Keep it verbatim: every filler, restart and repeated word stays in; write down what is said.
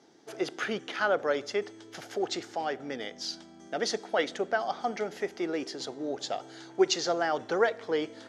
is pre-calibrated for forty-five minutes. Now this equates to about one hundred fifty litres of water, which is allowed directly